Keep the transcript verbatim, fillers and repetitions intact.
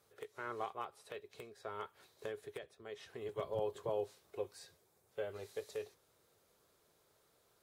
Flip it round like that to take the kinks out. Don't forget to make sure you've got all twelve plugs firmly fitted.